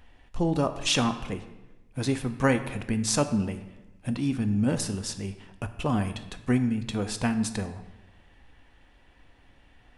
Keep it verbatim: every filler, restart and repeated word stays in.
pulled up sharply, as if a brake had been suddenly and even mercilessly applied to bring me to a standstill.